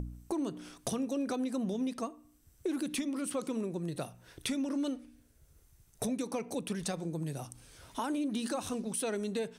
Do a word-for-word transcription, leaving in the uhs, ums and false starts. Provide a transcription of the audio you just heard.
그러면 건건감리가 뭡니까? 이렇게 되물을 수밖에 없는 겁니다. 되물으면 공격할 꼬투리를 잡은 겁니다. 아니 네가 한국 사람인데